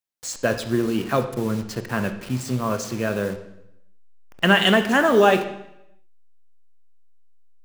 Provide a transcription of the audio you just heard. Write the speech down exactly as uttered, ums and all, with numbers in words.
that's really helpful into kind of piecing all this together. And I and I kind of like